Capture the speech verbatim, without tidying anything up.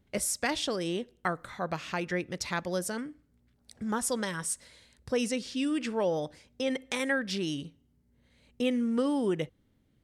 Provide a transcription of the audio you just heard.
especially our carbohydrate metabolism. Muscle mass plays a huge role in energy, in mood,